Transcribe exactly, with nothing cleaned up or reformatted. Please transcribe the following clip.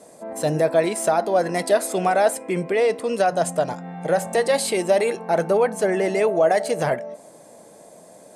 संध्याकाळी सात वाजण्याच्या सुमारास पिंपळे येथून जात असताना रस्त्याच्या शेजारील अर्धवट जळलेले वडाचे झाड